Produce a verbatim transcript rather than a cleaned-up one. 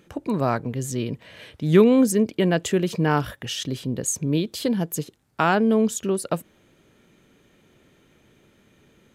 Puppenwagen gesehen. Die Jungen sind ihr natürlich nachgeschlichen. Das Mädchen hat sich ahnungslos auf